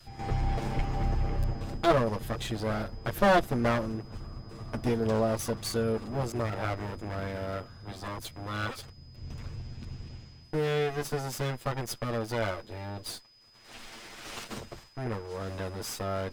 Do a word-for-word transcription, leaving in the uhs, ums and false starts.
I don't know where the fuck she's at. I fell off the mountain at the end of the last episode. Was not happy with my uh, results from that. Yeah, this is the same fucking spot I was at, dudes. I'm gonna run down this side.